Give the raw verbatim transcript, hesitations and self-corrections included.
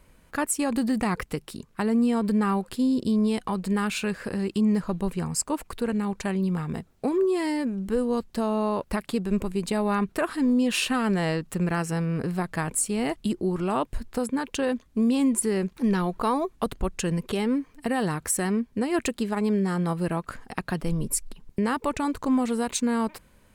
Wakacje od dydaktyki, ale nie od nauki i nie od naszych innych obowiązków, które na uczelni mamy. U mnie było to takie, bym powiedziała, trochę mieszane tym razem wakacje i urlop, to znaczy między nauką, odpoczynkiem, relaksem, no i oczekiwaniem na nowy rok akademicki. Na początku może zacznę od